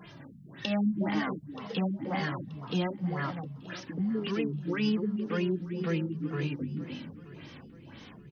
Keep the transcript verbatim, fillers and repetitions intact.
In and out, in and out, in and out. Breathe, breathe, breathe, breathe, breathe.